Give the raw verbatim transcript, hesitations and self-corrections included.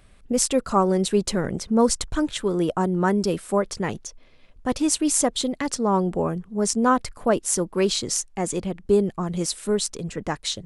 Mister Collins returned most punctually on Monday fortnight, but his reception at Longbourn was not quite so gracious as it had been on his first introduction.